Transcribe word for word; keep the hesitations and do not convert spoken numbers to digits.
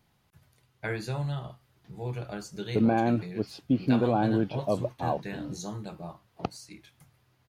Arizona wurde als Drehort gewählt, da man einen Ort suchte, der sonderbar aussieht.